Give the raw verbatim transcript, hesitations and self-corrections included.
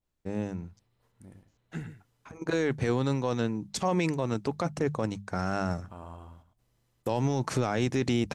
는 네. 한글 배우는 거는 처음인 거는 똑같을 거니까 아, 너무 그 아이들이